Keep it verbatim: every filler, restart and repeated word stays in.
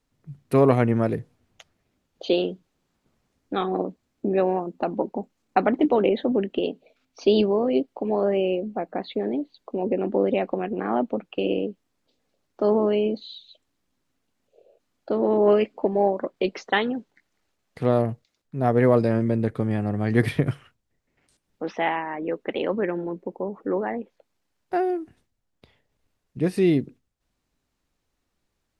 Todos los animales. Sí, no, yo tampoco. Aparte por eso, porque si voy como de vacaciones, como que no podría comer nada porque todo es, todo es como extraño. Claro. Nada, pero igual deben vender comida normal, yo creo. O sea, yo creo, pero en muy pocos lugares. Ah, yo sí.